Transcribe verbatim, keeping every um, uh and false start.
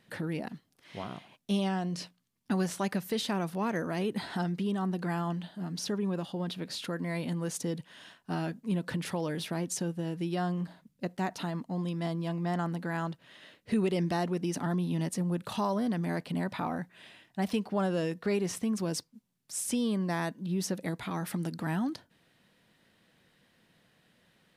Korea. Wow. And it was like a fish out of water, right? Um, being on the ground, um, serving with a whole bunch of extraordinary enlisted, uh, you know, controllers, right? So the the young, at that time, only men, young men on the ground who would embed with these Army units and would call in American air power. And I think one of the greatest things was seeing that use of air power from the ground.